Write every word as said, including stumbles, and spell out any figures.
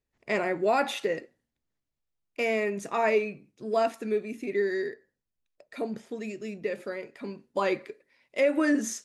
and I watched it, and I left the movie theater completely different. Com- like, it was